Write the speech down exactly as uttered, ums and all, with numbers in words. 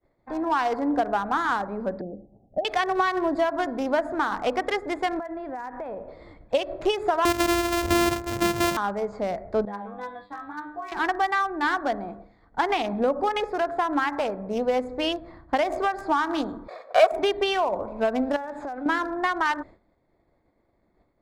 પાર્ટીનું આયોજન કરવામાં આવ્યું હતું। એક અનુમાન મુજબ દિવસમાં એકત્રીસ ડિસેમ્બરની રાતે એક થી સવા આવે છે તો દારૂના નશામાં કોઈ અણબનાવ ના બને અને લોકોની સુરક્ષા માટે ડીવાયએસપી હરેશ્વર સ્વામી, એસડીપીઓ રવિન્દ્ર શર્માના માર્ગ